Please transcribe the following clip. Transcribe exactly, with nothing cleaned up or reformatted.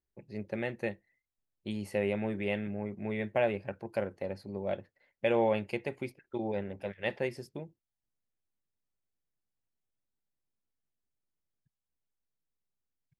recientemente y se veía muy bien, muy, muy bien para viajar por carretera a esos lugares. Pero ¿en qué te fuiste tú? ¿En camioneta, dices tú?